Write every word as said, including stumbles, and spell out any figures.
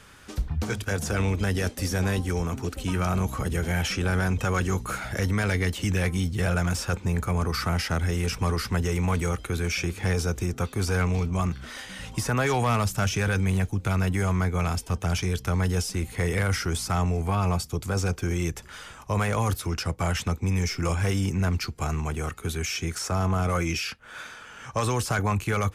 öt perccel múlt negyed tizenegy, jó napot kívánok, Agyagási Levente vagyok. Egy meleg, egy hideg, így jellemezhetnénk a Marosvásárhelyi és Maros megyei magyar közösség helyzetét a közelmúltban. Hiszen a jó választási eredmények után egy olyan megaláztatás érte a megyeszékhely első számú választott vezetőjét, amely arculcsapásnak minősül a helyi, nem csupán magyar közösség számára is. Az országban kialakult